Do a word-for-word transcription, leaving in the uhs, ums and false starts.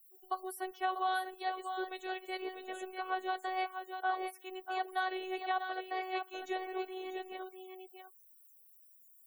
बहु संख्यावान या इस रूप में जो इंटेलिजेंस कहा जाता है, इसकी नीति अपना रही है, क्या पता है कि जरूरी है